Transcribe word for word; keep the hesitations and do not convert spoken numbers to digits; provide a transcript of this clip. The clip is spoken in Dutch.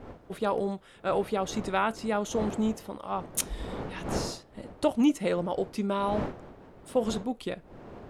Of, jou om, uh, of jouw situatie jou soms niet van, ah, ja, het is uh, toch niet helemaal optimaal volgens het boekje.